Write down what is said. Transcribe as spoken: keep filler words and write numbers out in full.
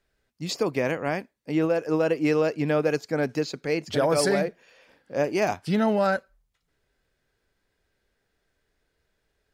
You still get it, right? You let let it. You let you know that it's going to dissipate. It's going to go away. Uh, yeah. Do you know what?